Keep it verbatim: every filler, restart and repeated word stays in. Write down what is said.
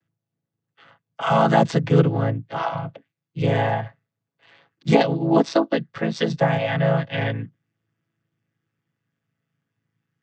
Oh, that's a good one. Uh, yeah. Yeah, what's up with Princess Diana and